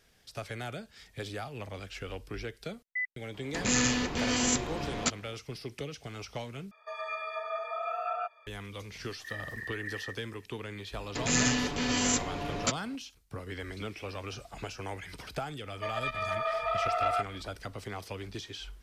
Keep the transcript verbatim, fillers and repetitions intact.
està fent ara és ja la redacció del projecte. Quan ho tinguem, les empreses constructores, quan ens cobren, veiem, doncs, just, podríem dir, al setembre, octubre, iniciar les obres, abans, doncs, abans, però, evidentment, doncs, les obres, home, són una obra important, hi haurà durada, i, per tant, això estarà finalitzat cap a finals del vint-i-sis.